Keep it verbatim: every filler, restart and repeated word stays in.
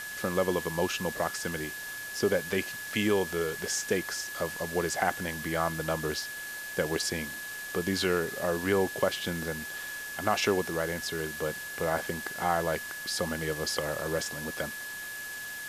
different level of emotional proximity so that they feel the, the stakes of, of what is happening beyond the numbers that we're seeing. But these are, are real questions, and I'm not sure what the right answer is, but, but I think I, like so many of us, are, are wrestling with them.